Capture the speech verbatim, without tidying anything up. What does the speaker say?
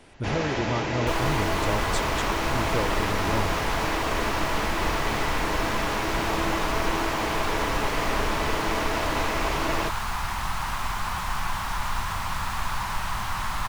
But Harry did not know any of his officers, and he felt very alone.